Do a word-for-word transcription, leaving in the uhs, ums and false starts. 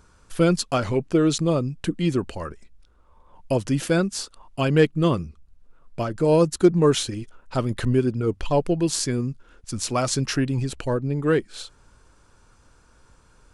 Offense I hope there is none to either party. Of defense I make none, by God's good mercy, having committed no palpable sin since last entreating his pardon and grace.